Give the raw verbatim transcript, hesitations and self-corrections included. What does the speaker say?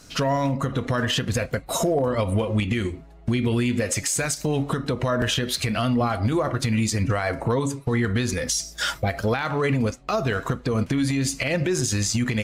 strong crypto partnership is at the core of what we do. We believe that successful crypto partnerships can unlock new opportunities and drive growth for your business. By collaborating with other crypto enthusiasts and businesses, you can